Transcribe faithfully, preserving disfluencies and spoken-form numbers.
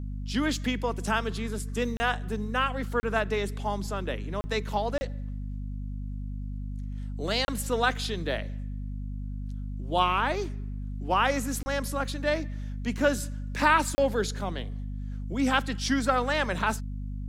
Jewish people at the time of Jesus did not, did not refer to that day as Palm Sunday. You know what they called it? Lamb Selection Day. Why? Why is this Lamb Selection Day? Because Passover's coming. We have to choose our lamb. It has to